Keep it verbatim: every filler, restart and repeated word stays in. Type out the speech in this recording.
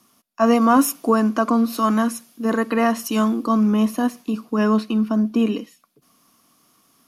Además cuenta con zonas de recreación con mesas y juegos infantiles.